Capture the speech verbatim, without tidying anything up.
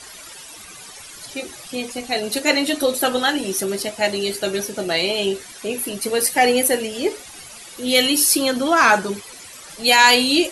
Que, que tinha carinha? Tinha carinha de todos, estavam na lista, mas tinha carinha de da Beyoncé também. Enfim, tinha umas carinhas ali. E eles tinham do lado. E aí,